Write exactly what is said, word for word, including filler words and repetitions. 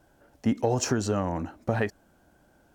The Ultrazone by